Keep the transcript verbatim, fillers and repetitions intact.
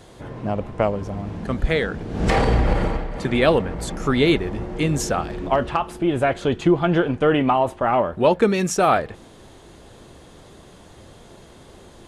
Now the propeller's on. Compared to the elements created inside. Our top speed is actually two hundred thirty miles per hour. Welcome inside.